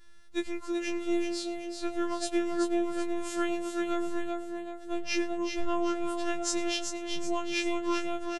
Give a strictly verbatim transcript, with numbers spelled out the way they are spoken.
The conclusion is that there must be a removal free of the government, a general power of taxation, one chamber